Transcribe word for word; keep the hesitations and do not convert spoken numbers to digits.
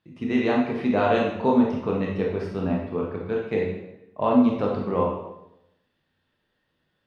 Ti devi anche fidare di come ti connetti a questo network, perché ogni tot blocco